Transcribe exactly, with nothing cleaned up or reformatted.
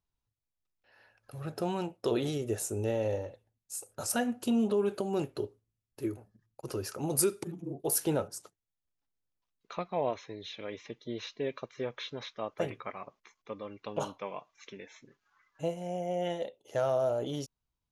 ドルトムントいいですね。すあ最近のドルトムントっていうことですか？もうずっとお好きなんですか？香川選手が移籍して活躍しだしたあはい。たりからずっとドルトムンあ、トが好きですね。ええいやー、いい